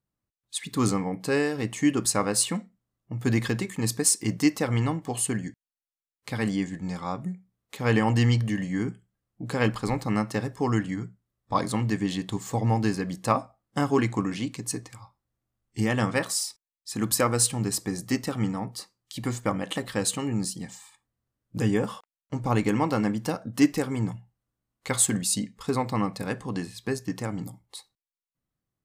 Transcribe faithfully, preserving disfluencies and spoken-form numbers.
Suite aux inventaires, études, observations, on peut décréter qu'une espèce est déterminante pour ce lieu, car elle y est vulnérable, car elle est endémique du lieu, ou car elle présente un intérêt pour le lieu, par exemple des végétaux formant des habitats, un rôle écologique, et cetera. Et à l'inverse, c'est l'observation d'espèces déterminantes qui peuvent permettre la création d'une Z I F. D'ailleurs, on parle également d'un habitat déterminant, car celui-ci présente un intérêt pour des espèces déterminantes.